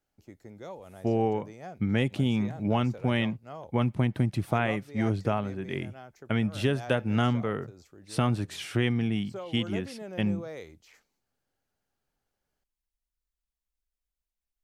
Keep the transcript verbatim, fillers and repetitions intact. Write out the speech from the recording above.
for making one point two five U S dollars a day. I mean, just that number sounds extremely hideous. And